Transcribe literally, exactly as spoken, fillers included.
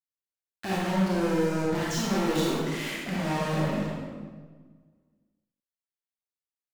avant de partir voyager. Euh,